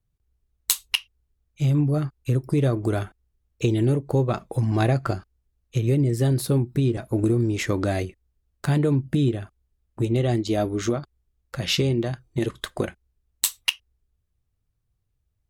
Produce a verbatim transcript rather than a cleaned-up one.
Embwa erikwiragura eine n'orukoba omu maraka eriyo neezaanisa omupiira oguri omu maisho gaayo kandi omupiira gwine erangi ya bujwa, kashenda n'erikutukura.